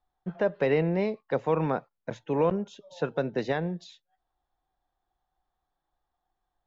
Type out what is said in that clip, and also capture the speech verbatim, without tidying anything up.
Planta perenne que forma estolons serpentejants.